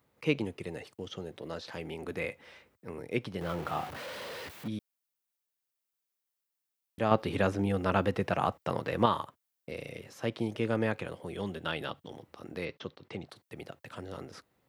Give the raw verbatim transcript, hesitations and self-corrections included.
ケーキの切れない非行少年と同じタイミングで、うん、駅でなんかいいらーっと平積みを並べてたらあったので、まあ、えー最近池上彰の本読んでないなと思ったんで、ちょっと手に取ってみたって感じなんです